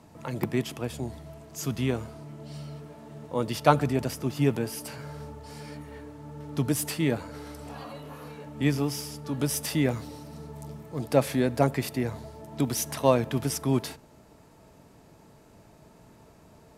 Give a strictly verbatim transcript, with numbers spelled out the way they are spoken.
ein Gebet sprechen zu dir. Und ich danke dir, dass du hier bist. Du bist hier. Jesus, du bist hier. Und dafür danke ich dir. Du bist treu, du bist gut.